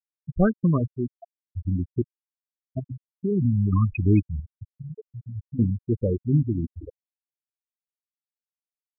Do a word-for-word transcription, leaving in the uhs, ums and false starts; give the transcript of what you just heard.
Apart from our faith in the sixth, I can still be the observation of things without injury to it.